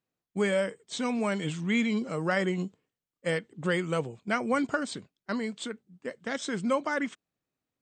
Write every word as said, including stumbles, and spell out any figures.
where someone is reading or writing at grade level. Not one person. I mean, so that, that says nobody